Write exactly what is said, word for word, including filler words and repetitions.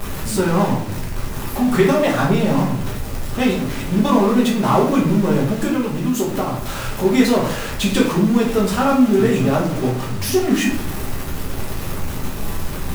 있어요. 그럼 괴담이 아니에요. 그냥 일본 언론에 지금 나오고 있는 거예요. 학교적으로 믿을 수 없다. 거기에서 직접 근무했던 사람들의 이야기고 추정이 쉽